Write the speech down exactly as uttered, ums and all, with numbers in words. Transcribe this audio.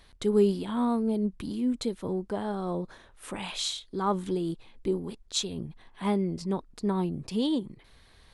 to a young and beautiful girl, fresh, lovely, bewitching, and not nineteen.